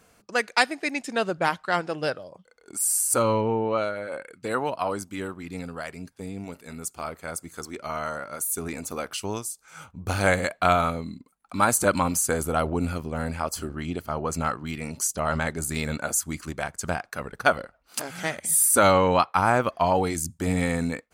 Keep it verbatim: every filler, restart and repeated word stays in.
Like, I think they need to know the background a little. So uh, there will always be a reading and writing theme within this podcast because we are uh, silly intellectuals. But um, my stepmom says that I wouldn't have learned how to read if I was not reading Star Magazine and Us Weekly back to back, cover to cover. Okay. So I've always been